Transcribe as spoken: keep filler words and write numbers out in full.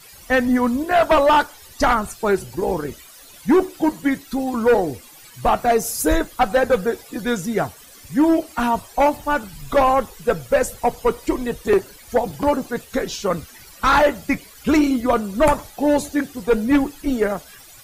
and you never lack chance for his glory. You could be too low, but I say at the end of the, this year, you have offered God the best opportunity for glorification. I declare you are not closing to the new year